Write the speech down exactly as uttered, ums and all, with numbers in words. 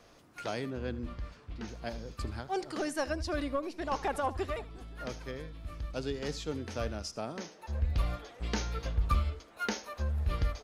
kleineren, die äh, zum Herzen... Und größeren, Entschuldigung, ich bin auch ganz aufgeregt. Okay, also er ist schon ein kleiner Star.